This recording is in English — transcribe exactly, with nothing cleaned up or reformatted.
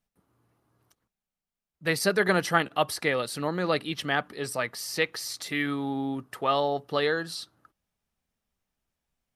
They said they're going to try and upscale it. So normally, like, each map is, like, six to twelve players.